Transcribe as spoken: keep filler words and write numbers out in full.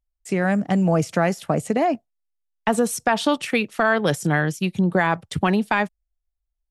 serum and moisturize twice a day. As a special treat for our listeners, you can grab twenty-five